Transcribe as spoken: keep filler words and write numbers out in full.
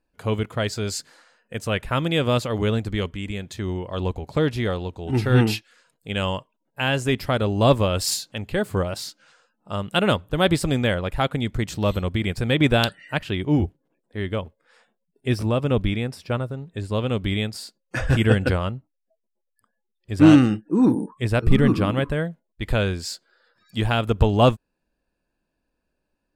COVID crisis. It's like, how many of us are willing to be obedient to our local clergy, our local mm-hmm. church, you know, as they try to love us and care for us? Um, I don't know. There might be something there. Like, how can you preach love and obedience? And maybe that actually, ooh, here you go. Is love and obedience, Jonathan? Is love and obedience Peter and John? Is that mm, ooh, is that Peter ooh. and John right there? Because you have the beloved